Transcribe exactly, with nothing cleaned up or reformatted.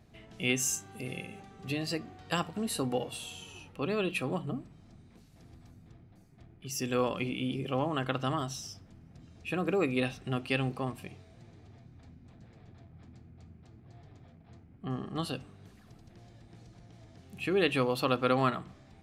es... Eh, Genesect... Ah, ¿por qué no hizo boss? Podría haber hecho boss, ¿no? Y se lo... Y, y robaba una carta más. Yo no creo que quieras noquear un Confi. Mm, no sé. Yo hubiera hecho boss order, pero bueno.